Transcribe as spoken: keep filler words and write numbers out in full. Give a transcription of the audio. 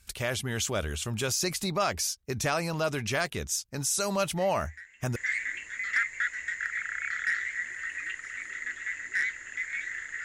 Cashmere sweaters from just sixty bucks, Italian leather jackets, and so much more. And the